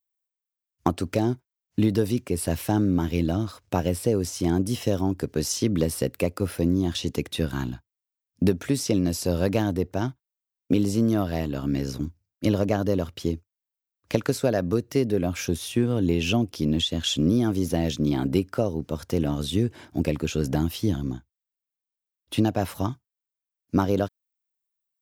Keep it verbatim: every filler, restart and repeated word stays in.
En tout cas, Ludovic et sa femme Marie-Laure paraissaient aussi indifférents que possible à cette cacophonie architecturale. De plus, ils ne se regardaient pas, mais ils ignoraient leur maison. Ils regardaient leurs pieds. Quelle que soit la beauté de leurs chaussures, les gens qui ne cherchent ni un visage ni un décor où porter leurs yeux ont quelque chose d'infirme. « Tu n'as pas froid ?» Marie-Laure